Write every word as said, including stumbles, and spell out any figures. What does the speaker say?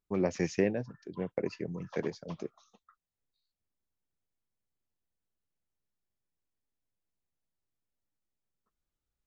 con las escenas, entonces me pareció muy interesante.